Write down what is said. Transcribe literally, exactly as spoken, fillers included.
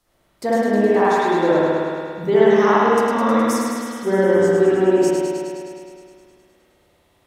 Doesn't mean actually good. There have been times where there's good release.